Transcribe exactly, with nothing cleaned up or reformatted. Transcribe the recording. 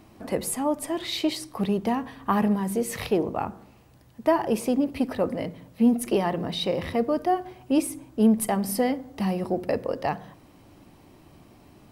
საოცარ შიშს გვრიდა არმაზის ხილვა და ისინი ფიქრობდნენ, ვინც კი არმას შეეხებოდა, ის იმ წამსვე დაიღუპებოდა.